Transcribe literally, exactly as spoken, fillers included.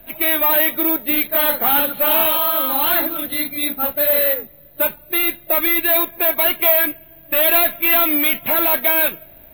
के वाहिगुरु जी का खालसा वाहिगुरु जी की फतेह। सत्ती तवी दे उत्ते बह के तेरा किया मीठा लगा